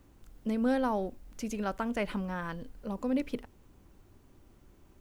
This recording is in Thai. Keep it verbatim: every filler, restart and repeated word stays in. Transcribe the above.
ในเมื่อเราจริงๆเราตั้งใจทำงานเราก็ไม่ได้ผิด